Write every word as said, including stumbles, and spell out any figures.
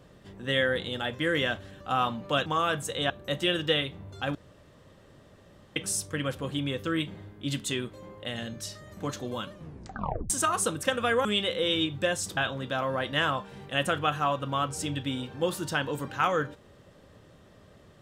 there in Iberia. Um, but mods, at the end of the day, I fix pretty much Bohemia three, Egypt two, and Portugal one. This is awesome. It's kind of ironic doing a best only battle right now, and I talked about how the mods seem to be most of the time overpowered.